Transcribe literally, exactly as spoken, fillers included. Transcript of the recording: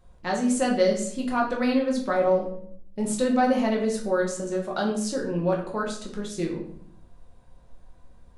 As he said this, he caught the rein of his bridle and stood by the head of his horse as if uncertain what course to pursue.